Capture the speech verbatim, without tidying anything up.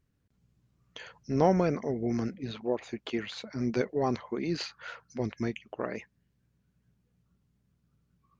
No man or woman is worth your tears, and the one who is won't make you cry.